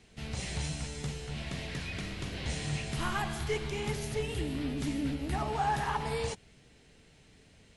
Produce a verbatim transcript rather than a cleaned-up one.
Hot sticky seams, you know what I mean.